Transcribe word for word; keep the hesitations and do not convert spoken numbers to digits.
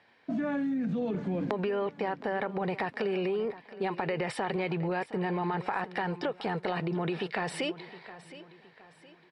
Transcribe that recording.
Mobil teater boneka keliling yang pada dasarnya dibuat dengan memanfaatkan truk yang telah dimodifikasi